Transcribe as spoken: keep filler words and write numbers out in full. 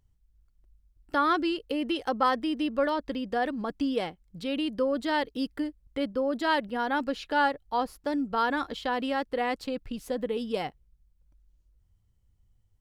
तां बी एह्दी अबादी दी बढ़ौतरी दर मती ऐ जेह्‌ड़ी दो ज्हार इक ते दो ज्हार ञारां बश्कार औसतन बारां अशारिया त्रै छे फीसद रेही ऐ।